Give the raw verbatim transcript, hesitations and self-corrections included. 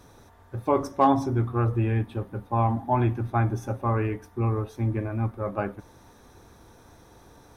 The fox pounced across the edge of the farm only to find the safari explorer singing an opera by the